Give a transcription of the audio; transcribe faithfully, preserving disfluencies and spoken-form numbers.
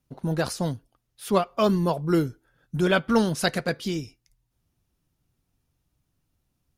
Donc, mon garçon, sois homme, morbleu, de l'aplomb, sac à papier.